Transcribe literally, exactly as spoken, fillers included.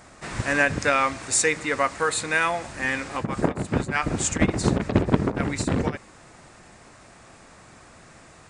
and that um, the safety of our personnel and of our customers out in the streets that we supply.